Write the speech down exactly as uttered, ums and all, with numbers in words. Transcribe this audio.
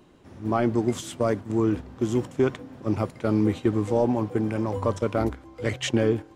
mein Berufszweig wohl gesucht wird und habe dann mich hier beworben und bin dann auch Gott sei Dank recht schnell